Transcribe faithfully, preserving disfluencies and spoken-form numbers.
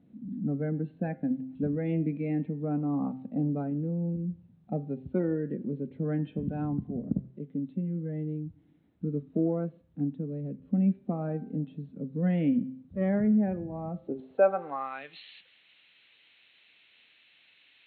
November second, the rain began to run off, and by noon of the third, it was a torrential downpour. It continued raining through the fourth until they had twenty-five inches of rain. Barry had a loss of seven lives.